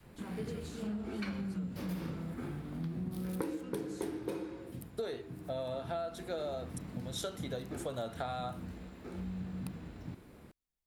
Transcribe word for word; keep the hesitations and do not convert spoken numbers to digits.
对，呃，它这个我们身体的一部分呢，它